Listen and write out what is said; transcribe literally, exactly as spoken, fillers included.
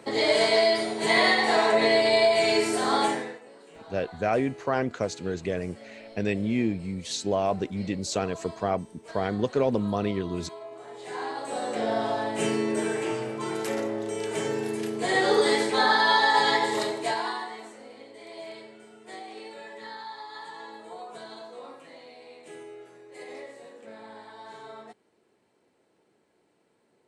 That valued Prime customer is getting, and then you, you slob that you didn't sign up for Prime. Look at all the money you're losing.